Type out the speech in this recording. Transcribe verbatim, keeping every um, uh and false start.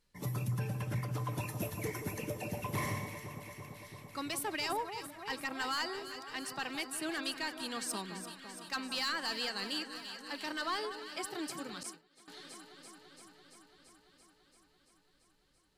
Com bé sabreu, el Carnaval ens permet ser una mica qui no som. Canviar de dia de nit. El Carnaval és transformació.